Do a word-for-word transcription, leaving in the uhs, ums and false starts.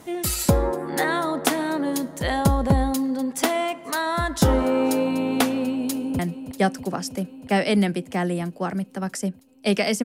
Now time to tell them don't take my dream. Jatkuvasti käy ennen pitkään liian kuormittavaksi, eikä esimerkiksi